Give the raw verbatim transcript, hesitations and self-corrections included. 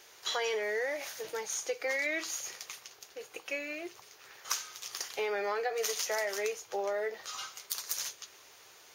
planner with my stickers. My stickers. And my mom got me this dry erase board.